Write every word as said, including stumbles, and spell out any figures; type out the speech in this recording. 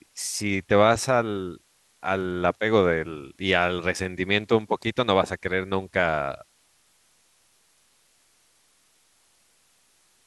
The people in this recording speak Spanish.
si te vas al, al apego del, y al resentimiento un poquito, no vas a querer nunca